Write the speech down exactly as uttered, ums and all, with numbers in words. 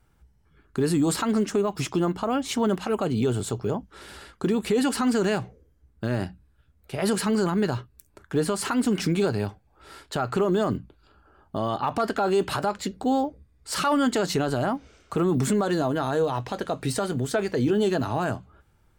그래서 이 상승 초기가 구십구 년 팔월, 십오 년 팔월까지 이어졌었고요. 그리고 계속 상승을 해요. 네. 계속 상승을 합니다. 그래서 상승 중기가 돼요. 자, 그러면 어, 아파트 가격이 바닥 찍고 사, 오 년째가 지나잖아요. 그러면 무슨 말이 나오냐? 아유, 아파트값 비싸서 못 살겠다 이런 얘기가 나와요.